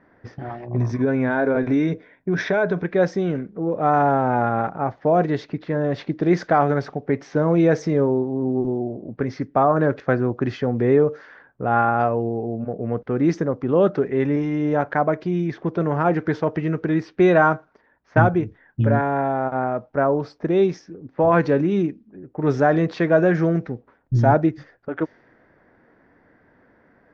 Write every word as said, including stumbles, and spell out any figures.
Eles Ah, ganharam ali. E o chato é porque, assim, o- a, a Ford, acho que tinha, acho que três carros nessa competição. E, assim, o, o, o principal, né, o que faz o Christian Bale, lá, o, o, mo- o motorista, né, o piloto, ele acaba que escuta no rádio o pessoal pedindo para ele esperar, sabe? sim. Para para os três Ford ali cruzar a linha de chegada junto, Hum. sabe? Só que